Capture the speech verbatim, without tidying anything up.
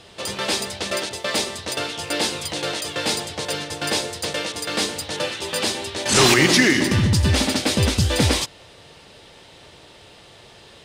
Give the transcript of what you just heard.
Luigi.